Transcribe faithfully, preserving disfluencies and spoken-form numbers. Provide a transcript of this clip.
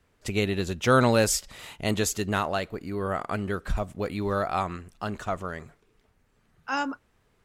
investigated as a journalist and just did not like what you were undercover, what you were um, uncovering? Um,